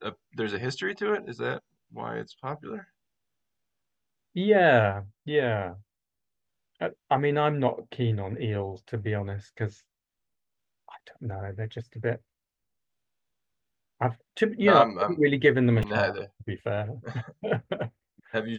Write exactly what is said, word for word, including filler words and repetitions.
a there's a history to it? Is that why it's popular? Yeah, yeah. I, I mean, I'm not keen on eels to be honest, because I don't know, they're just a bit. I've to, you No, know, I I'm, haven't I'm really given them a chance, neither. to be fair. Have you